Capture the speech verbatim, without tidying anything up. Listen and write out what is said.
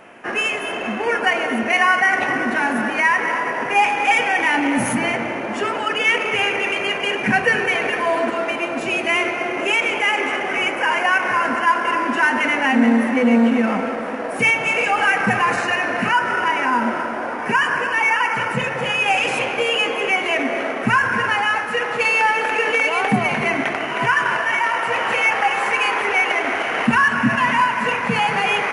Biz buradayız, beraber kuracağız diyen ve en önemlisi Cumhuriyet devriminin bir kadın devrimi olduğu bilinciyle yeniden Cumhuriyeti ayağa kaldıran bir mücadele vermemiz gerekiyor. Sevgili yol arkadaşlarım, kalkın ayağa. Kalkın ayağa ki Türkiye'ye eşitliği getirelim. Kalkın ayağa, Türkiye'ye özgürlüğü getirelim. Kalkın ayağa, Türkiye'ye barışı getirelim. Kalkın ayağa, Türkiye'ye layık